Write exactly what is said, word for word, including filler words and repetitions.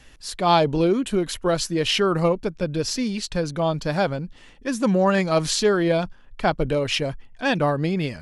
Sky blue, to express the assured hope that the deceased has gone to heaven, is the mourning of Syria, Cappadocia, and Armenia.